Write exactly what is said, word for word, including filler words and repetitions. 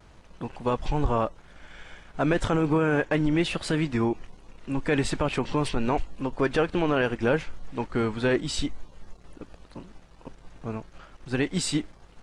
Donc on va apprendre à, à mettre un logo animé sur sa vidéo. Donc allez, c'est parti, on commence maintenant. Donc on va directement dans les réglages. Donc euh, vous allez ici. Hop, attendez. Hop, oh non. Vous allez ici.